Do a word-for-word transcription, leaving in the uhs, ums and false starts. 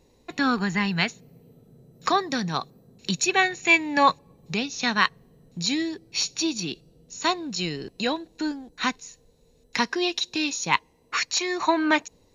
ありがとうございます。今度のいちばん線の電車はじゅうしちじさんじゅうよんぷん発各駅停車府中本町